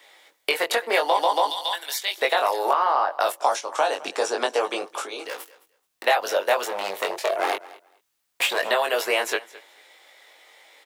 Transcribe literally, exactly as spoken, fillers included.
If it took me a long, long, long, long the mistake, they got a lot of partial credit because it meant they were being creative. That was a that was a mean thing too, right? That no one knows the answer.